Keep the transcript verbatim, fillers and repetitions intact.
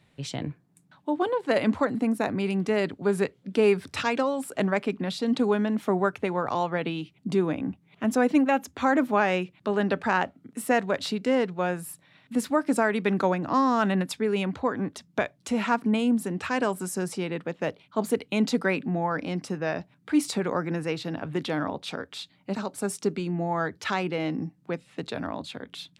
Well, one of the important things that meeting did was it gave titles and recognition to women for work they were already doing. And so I think that's part of why Belinda Pratt said what she did was this work has already been going on and it's really important, but to have names and titles associated with it helps it integrate more into the priesthood organization of the general church. It helps us to be more tied in with the general church.